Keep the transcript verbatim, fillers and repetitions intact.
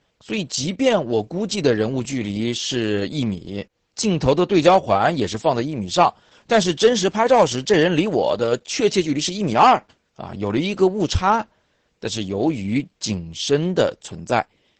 所以即便我估计的人物距离是一米，镜头的对焦环也是放在一米上，但是真实拍照时，这人离我的确切距离是一米二啊，有了一个误差。但是由于景深的存在，